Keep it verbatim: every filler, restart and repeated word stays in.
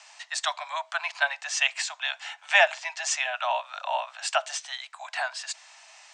i Stockholm Open nittonhundranittiosex och blev väldigt intresserad av, av statistik och tennis.